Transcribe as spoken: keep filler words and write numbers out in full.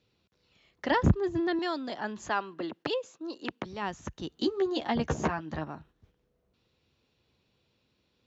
Краснознаменный ансамбль песни и пляски имени Александрова.